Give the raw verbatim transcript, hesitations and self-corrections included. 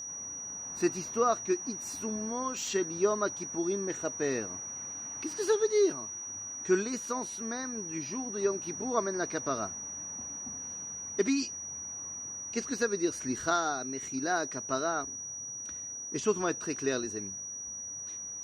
Cette histoire que Itzumo shel Yom HaKippurim mechaper. Qu'est-ce que ça veut dire? Que l'essence même du jour de Yom Kippour amène la kapara. Et puis, qu'est-ce que ça veut dire? Slicha, mechila, kapara. Les choses vont être très claires, les amis.